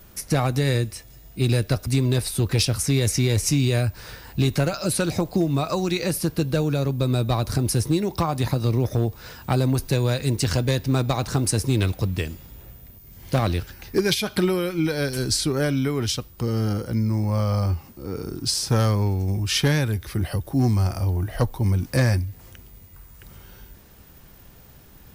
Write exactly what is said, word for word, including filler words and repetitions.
استعداد إلى تقديم نفسه كشخصية سياسية لترأس الحكومة أو رئاسة الدولة ربما بعد خمس سنين، وقاعد يحضر روحه على مستوى انتخابات ما بعد خمس سنين القدام. تعليقك؟ إذا شق السؤال الأول شق أنه سأشارك في الحكومة أو الحكم الآن،